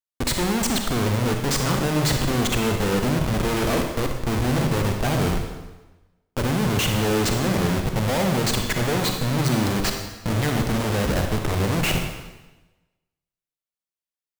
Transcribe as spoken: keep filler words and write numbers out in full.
Experience has proven that this not only secures durability and greater output for human-built battery, but in addition there is limited a long list of troubles and diseases inherent in the lead acid combination.